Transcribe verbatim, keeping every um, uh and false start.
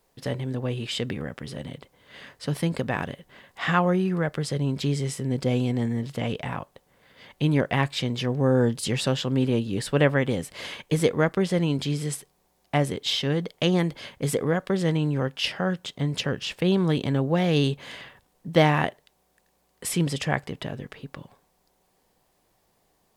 represent him the way he should be represented. So think about it. How are you representing Jesus in the day in and the day out? In your actions, your words, your social media use, whatever it is. Is it representing Jesus as it should? And is it representing your church and church family in a way that seems attractive to other people?